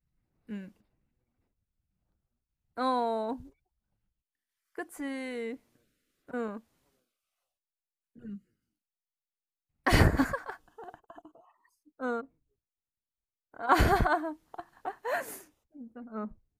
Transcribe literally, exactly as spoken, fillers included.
응. 어, 그치. 응. 응. 응. 아, 진짜. 응.